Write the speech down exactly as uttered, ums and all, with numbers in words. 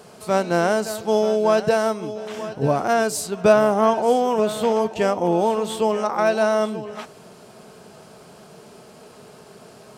فنسف ودم وأسبع أرسك أرس العلم